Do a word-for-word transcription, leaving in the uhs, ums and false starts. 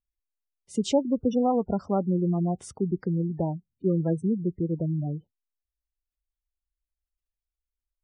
Сейчас бы пожелала прохладный лимонад с кубиками льда, и он возник бы передо мной.